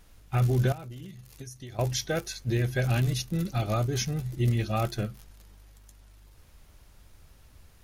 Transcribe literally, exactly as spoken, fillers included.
Abu Dhabi ist die Hauptstadt der Vereinigten Arabischen Emirate.